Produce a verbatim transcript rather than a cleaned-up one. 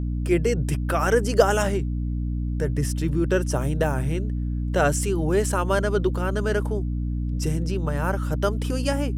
केॾे धिकार जी ॻाल्हि आहे त डिस्ट्रीब्यूटर चाहींदा आहिनि त असीं उहे सामान बि दुकान में रखूं, जंहिं जी मयार ख़तम थी वई आहे।